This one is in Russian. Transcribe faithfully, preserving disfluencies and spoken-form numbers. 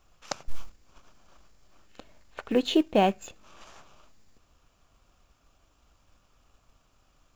включи пять